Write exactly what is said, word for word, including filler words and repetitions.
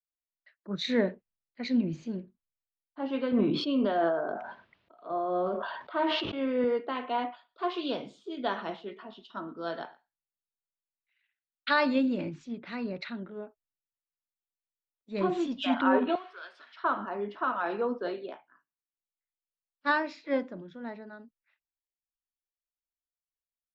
不是，她是女性。她是一个女性的，呃，她是大概她是演戏的还是她是唱歌的？她也演戏，她也唱歌，演她是演戏居多。而优则唱还是唱而优则演？她是怎么说来着呢？